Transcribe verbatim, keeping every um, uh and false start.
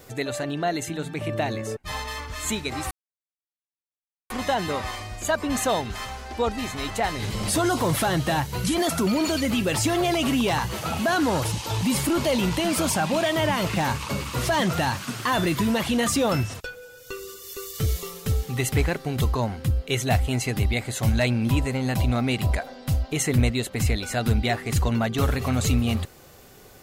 de los animales y los vegetales. Sigue disfrutando Zapping Zone por Disney Channel. Solo con Fanta llenas tu mundo de diversión y alegría. ¡Vamos! Disfruta el intenso sabor a naranja. Fanta, abre tu imaginación. Despegar punto com es la agencia de viajes online líder en Latinoamérica. Es el medio especializado en viajes con mayor reconocimiento